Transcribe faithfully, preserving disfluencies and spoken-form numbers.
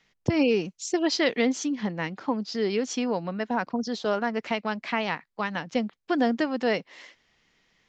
对，是不是人心很难控制？尤其我们没办法控制说那个开关开呀、关了，这样不能，对不对？